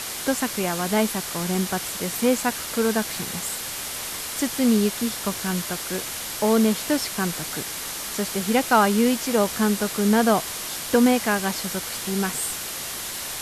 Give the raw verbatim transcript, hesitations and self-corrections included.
ヒット作や話題作を連発する制作プロダクションです。堤幸彦監督、大根仁監督、そして平川雄一郎監督などヒットメーカーが所属しています。